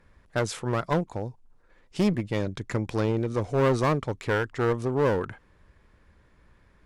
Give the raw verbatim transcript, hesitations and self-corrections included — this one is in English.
As for my uncle, he began to complain of the horizontal character of the road.